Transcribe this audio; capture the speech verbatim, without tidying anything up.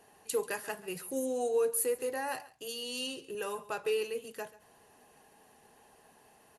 hecho cajas de jugo, etcétera, y los papeles y cartones